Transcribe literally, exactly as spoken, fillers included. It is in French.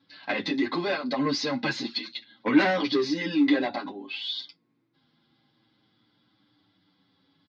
a été découverte dans l'océan Pacifique, au large des îles Galapagos.